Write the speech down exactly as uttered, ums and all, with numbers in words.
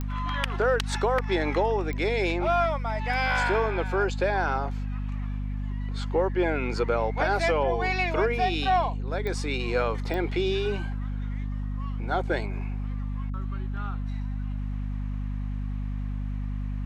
Third Scorpion goal of the game. Oh my God! Still in the first half. Scorpions of El Paso three, Legacy of Tempe nothing.